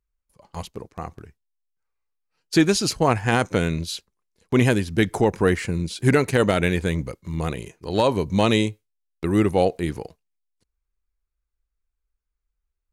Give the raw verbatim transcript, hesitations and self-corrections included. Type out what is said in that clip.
hospital property. See, this is what happens when you have these big corporations who don't care about anything but money. The love of money, the root of all evil.